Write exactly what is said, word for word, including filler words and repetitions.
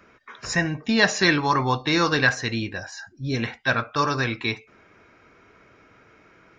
sentíase el borboteo de las heridas, y el estertor del que